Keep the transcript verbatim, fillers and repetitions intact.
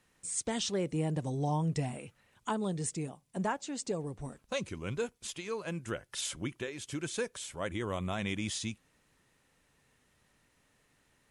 especially at the end of a long day. I'm Linda Steele, and that's your Steele Report. Thank you, Linda. Steele and Drex, weekdays two to six, right here on nine eighty C.